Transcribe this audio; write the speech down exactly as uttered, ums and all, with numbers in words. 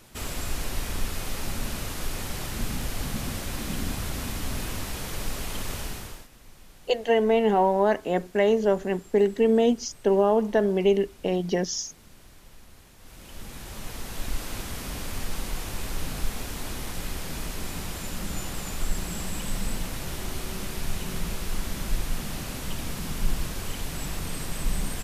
It remained, however, a place of pilgrimage throughout the Middle Ages.